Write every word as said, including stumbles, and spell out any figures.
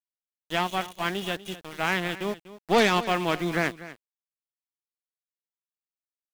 यहाँ पर पानी जैसी सुविधाएं हैं जो वो यहाँ पर मौजूद हैं।